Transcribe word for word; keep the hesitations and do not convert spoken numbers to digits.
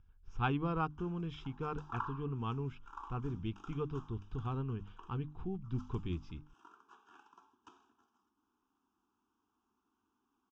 Cyber আক্রমণের শিকার এতজন মানুষ তাদের ব্যক্তিগত তথ্য হারানোয় আমি খুব দুঃখ পেয়েছি।